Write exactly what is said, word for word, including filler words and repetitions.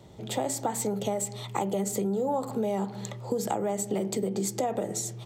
trespassing case against the Newark mayor, whose arrest led to the disturbance.